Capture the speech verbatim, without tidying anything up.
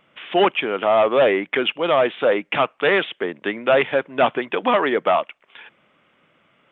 fortunate are they, because when I say cut their spending, they have nothing to worry about.